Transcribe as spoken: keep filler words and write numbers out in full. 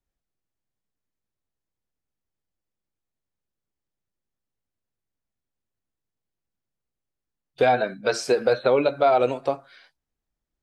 فعلا. بس بس اقول لك بقى على نقطه.